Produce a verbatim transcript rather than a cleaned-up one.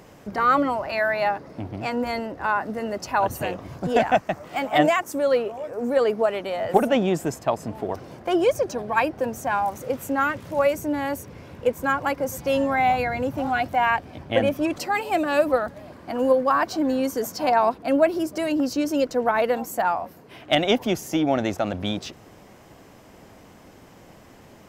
abdominal area, mm-hmm. and then uh, then the Telson. Yeah, and, and and that's really really what it is. What do they use this Telson for? They use it to right themselves. It's not poisonous. It's not like a stingray or anything like that. And but if you turn him over, and we'll watch him use his tail, and what he's doing, he's using it to right himself. And if you see one of these on the beach,